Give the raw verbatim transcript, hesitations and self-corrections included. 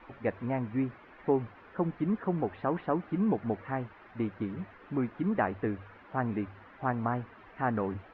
gạch ngang Duy, phone không chín không một sáu sáu chín một một hai, địa chỉ mười chín Đại Từ, Hoàng Liệt, Hoàng Mai, Hà Nội.